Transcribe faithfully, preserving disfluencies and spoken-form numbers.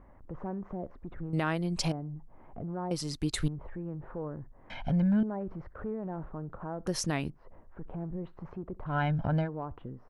The sun sets between nine and ten, and rises between three and four, and the moonlight is clear enough on cloudless nights for campers to see the time on their watches.